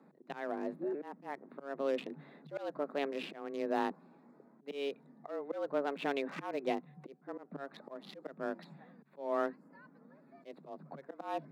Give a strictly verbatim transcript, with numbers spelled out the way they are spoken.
die rise, the map pack for Revolution. So really quickly, I'm just showing you that the, or really quickly, I'm showing you how to get the perma perks or super perks for, it's both quick revive